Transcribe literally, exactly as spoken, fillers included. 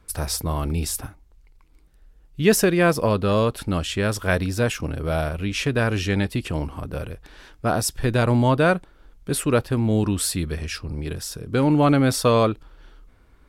مستثنا نیستن. یه سری از عادات ناشی از غریزه شونه و ریشه در ژنتیک اونها داره و از پدر و مادر به صورت موروثی بهشون میرسه. به عنوان مثال